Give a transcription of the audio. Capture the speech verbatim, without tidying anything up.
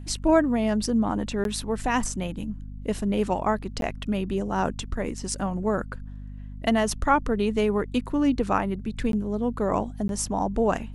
Sporn rams and monitors were fascinating, if a naval architect may be allowed to praise his own work, and as property they were equally divided between the little girl and the small boy.